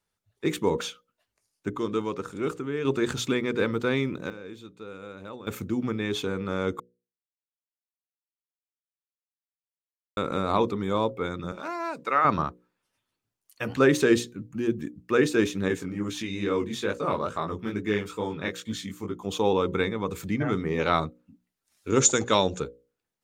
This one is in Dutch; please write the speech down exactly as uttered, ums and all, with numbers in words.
Xbox. Er, komt, er wordt een geruchtenwereld in geslingerd en meteen uh, is het uh, hel en verdoemenis en uh, uh, uh, houdt ermee op en uh, ah, drama. En PlayStation, de, de, PlayStation heeft een nieuwe C E O die zegt, oh, wij gaan ook minder games gewoon exclusief voor de console uitbrengen, want daar verdienen ja. we meer aan. Rust en kalmte.